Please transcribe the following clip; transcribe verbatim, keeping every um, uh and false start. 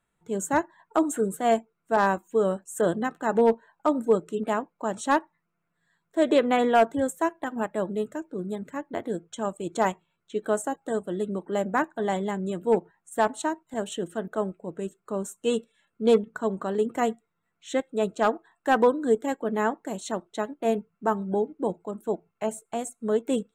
Thiếu sát, ông dừng xe và vừa sờ nắp cabo, ông vừa kín đáo quan sát. Thời điểm này lò thiêu xác đang hoạt động nên các tù nhân khác đã được cho về trại. Chỉ có Sutter và linh mục Lambert ở lại làm nhiệm vụ giám sát theo sự phân công của Bekowski nên không có lính canh. Rất nhanh chóng, cả bốn người thay quần áo cải sọc trắng đen bằng bốn bộ quân phục ét ét mới tinh.